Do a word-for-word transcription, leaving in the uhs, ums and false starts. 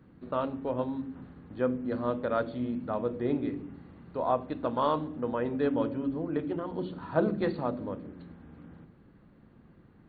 पाकिस्तान को हम जब यहाँ कराची दावत देंगे तो आपके तमाम नुमाइंदे मौजूद हों, लेकिन हम उस हल के साथ मौजूद हैं।